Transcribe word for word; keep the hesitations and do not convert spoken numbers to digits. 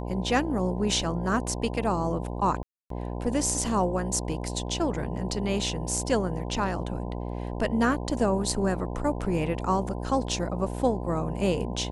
In general, we shall not speak at all of ought, for this is how one speaks to children and to nations still in their childhood, but not to those who have appropriated all the culture of a full-grown age.